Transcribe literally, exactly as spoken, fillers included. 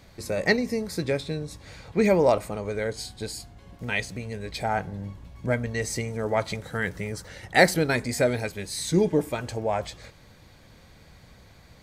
Is that anything, suggestions? We have a lot of fun over there. It's just nice being in the chat and reminiscing or watching current things. X-Men ninety-seven has been super fun to watch.